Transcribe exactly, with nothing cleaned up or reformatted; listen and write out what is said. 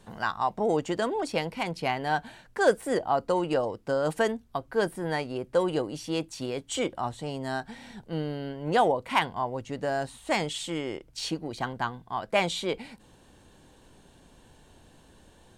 了啊。不过我觉得目前看起来呢，各自啊都有得分啊，各自呢也都有一些节制啊，所以呢，嗯，你要我看啊，我觉得算是旗鼓相当啊，但是。